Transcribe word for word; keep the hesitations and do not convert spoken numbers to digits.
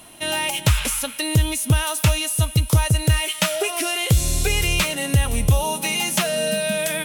It's something in me smiles for you, something cries at night. We couldn't be the end and that we both deserve.